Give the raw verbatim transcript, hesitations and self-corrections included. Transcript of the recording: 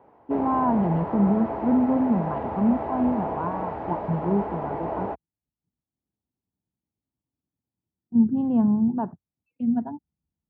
พี่ว่าเดี๋ยวนี้คนรุ่นรุ่นรุ่นใหม่ๆก็ไม่ค่อยแบบว่าอยากมีลูกแล้วด้วยเปล่าอืมพี่เลี้ยงแบบเลี้ยงมาตั้ง